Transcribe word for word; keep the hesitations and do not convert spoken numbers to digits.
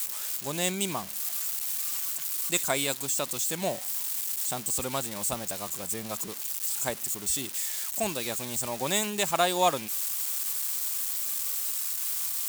ごねん未満で解約したとしてもちゃんとそれまでに納めた額が全額返ってくるし、今度は逆にそのごねんで払い終わる